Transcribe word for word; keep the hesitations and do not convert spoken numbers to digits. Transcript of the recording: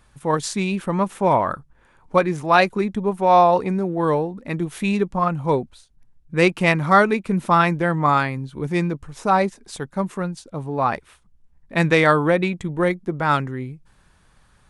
foresee from afar what is likely to befall in the world and to feed upon hopes, they can hardly confine their minds within the precise circumference of life, and they are ready to break the boundary